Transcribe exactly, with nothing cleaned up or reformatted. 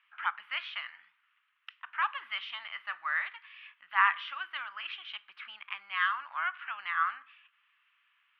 Proposition. A proposition is a word that shows the relationship between a noun or a pronoun